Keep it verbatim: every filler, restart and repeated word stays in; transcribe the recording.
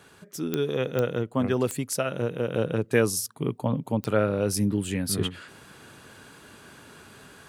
quando Pronto. ele afixa a, a, a tese contra as indulgências. Uhum.